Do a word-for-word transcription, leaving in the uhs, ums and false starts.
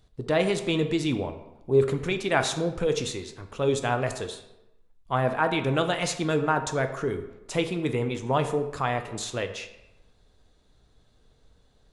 The day has been a busy one. We have completed our small purchases and closed our letters. I have added another Eskimo lad to our crew, taking with him his rifle, kayak and sledge.